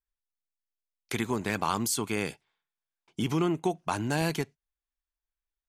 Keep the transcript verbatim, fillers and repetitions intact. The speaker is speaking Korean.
그리고 내 마음속에 이분은 꼭 만나야겠